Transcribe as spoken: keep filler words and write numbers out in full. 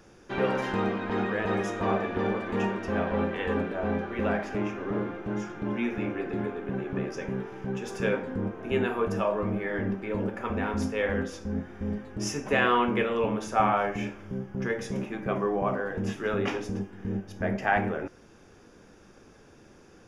built a brand new spa in Newport Beach Hotel, and uh, the relaxation room was really, really, really, really amazing. Just to be in the hotel room here and to be able to come downstairs, sit down, get a little massage, drink some cucumber water, it's really just spectacular.